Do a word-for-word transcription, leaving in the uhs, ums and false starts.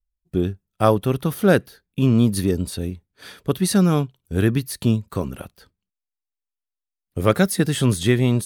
Autor to Flet i nic więcej. Podpisano Rybicki Konrad. Wakacje tysiąc dziewięćset